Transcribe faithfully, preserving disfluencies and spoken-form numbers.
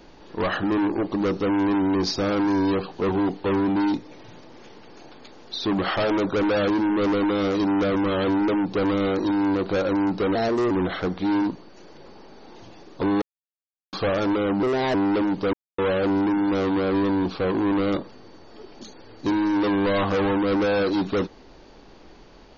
واحلل عقدة من لساني يفقهوا قولي سبحانك لا علم لنا إلا ما علمتنا إنك أنت العليم الحكيم اللهم انفعنا بما علمتنا وعلمنا ما ينفعنا إن الله وملائكته